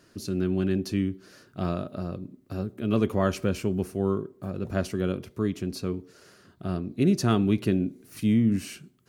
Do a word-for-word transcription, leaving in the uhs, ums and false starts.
and then went into uh, uh, uh, another choir special before uh, the pastor got up to preach. And so um, anytime we can fuse